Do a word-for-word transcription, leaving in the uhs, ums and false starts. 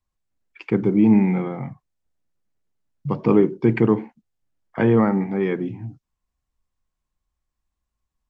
الكدابين آه، بطلوا يبتكروا. أيوة هي دي.